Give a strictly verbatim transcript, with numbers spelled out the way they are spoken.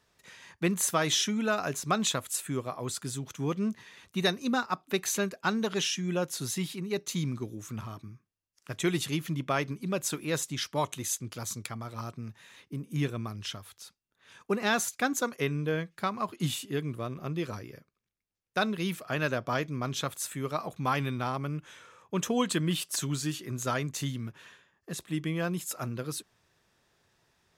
Wenn zwei Schüler als Mannschaftsführer ausgesucht wurden, die dann immer abwechselnd andere Schüler zu sich in ihr Team gerufen haben. Natürlich riefen die beiden immer zuerst die sportlichsten Klassenkameraden in ihre Mannschaft. Und erst ganz am Ende kam auch ich irgendwann an die Reihe. Dann rief einer der beiden Mannschaftsführer auch meinen Namen und holte mich zu sich in sein Team. Es blieb ihm ja nichts anderes